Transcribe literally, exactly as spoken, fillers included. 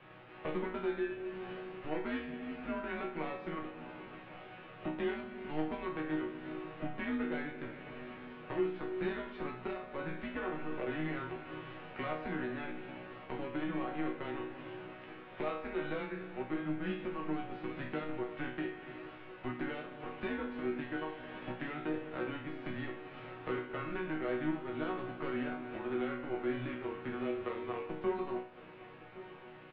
അതുകൊണ്ട് തന്നെ മൊബൈലിലൂടെയുള്ള ക്ലാസ്സുകൾ കുട്ടികൾ നോക്കുന്നുണ്ടെങ്കിലും കുട്ടികളുടെ കാര്യത്തിൽ അവർ പ്രത്യേകം ശ്രദ്ധ പതിപ്പിക്കണമെന്ന് പറയുകയാണ്. ക്ലാസ് കഴിഞ്ഞാൽ മൊബൈൽ വാങ്ങി വെക്കാനും ക്ലാസ്സിലല്ലാതെ മൊബൈൽ ഉപയോഗിക്കുന്നുണ്ടോ എന്ന് ശ്രദ്ധിക്കാനും ഒറ്റയ്ക്ക് വീട്ടുകാർ പ്രത്യേകം ശ്രദ്ധിക്കണം. കുട്ടികളുടെ ആരോഗ്യസ്ഥിതിയും ഒരു കണ്ണിന്റെ കാര്യവും എല്ലാം നമുക്കറിയാം. കൂടുതലായിട്ട് മൊബൈലിലേക്ക് ഒത്തിരുന്നാൽ ഉണ്ടാകുന്ന അർത്ഥത്തോളം